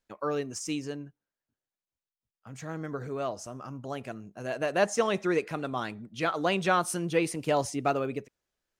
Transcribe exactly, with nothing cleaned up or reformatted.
you know, early in the season. I'm trying to remember who else. I'm I'm blanking. That, that, that's the only three that come to mind. Jo- Lane Johnson, Jason Kelce. By the way, we get the